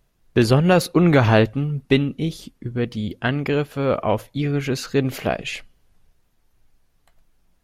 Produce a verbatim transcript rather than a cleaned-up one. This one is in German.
Besonders ungehalten bin ich über die Angriffe auf irisches Rindfleisch.